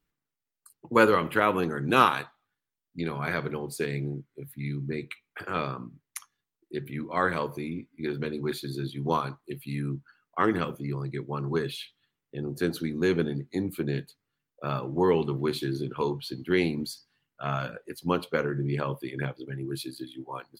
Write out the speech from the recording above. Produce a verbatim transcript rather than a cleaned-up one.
whether I'm traveling or not, you know, I have an old saying, if you make, um, if you are healthy, you get as many wishes as you want. If you aren't healthy, you only get one wish. And since we live in an infinite uh, world of wishes and hopes and dreams, uh, it's much better to be healthy and have as many wishes as you want,